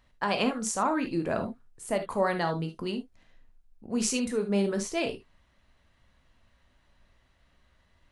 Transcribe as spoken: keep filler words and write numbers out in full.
I am sorry, Udo, said Coronel meekly. We seem to have made a mistake.